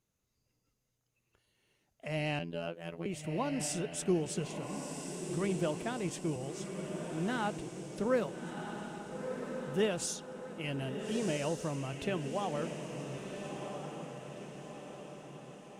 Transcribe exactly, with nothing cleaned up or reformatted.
And uh, at least one s school system, Greenville County Schools, not thrilled. This in an email from uh, Tim Waller.